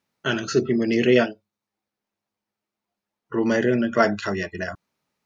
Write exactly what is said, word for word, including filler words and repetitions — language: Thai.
อ่านหนังสือพิมพ์วันนี้รึยังรู้มั้ยเรื่องนั้นกลายเป็นข่าวใหญ่ไปแล้ว